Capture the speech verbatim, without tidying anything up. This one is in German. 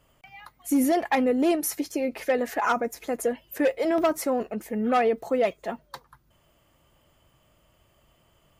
Sie sind eine lebenswichtige Quelle für Arbeitsplätze, für Innovation und für neue Projekte.